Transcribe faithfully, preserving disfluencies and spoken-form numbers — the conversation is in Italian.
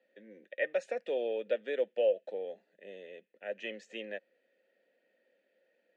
È bastato davvero poco eh, a James Dean